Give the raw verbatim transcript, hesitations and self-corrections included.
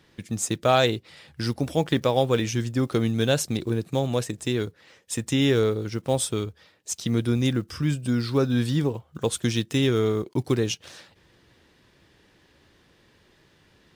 que tu ne sais pas et je comprends que les parents voient les jeux vidéo comme une menace, mais honnêtement, moi, c'était, euh, c'était, euh, je pense, euh, ce qui me donnait le plus de joie de vivre lorsque j'étais euh, au collège.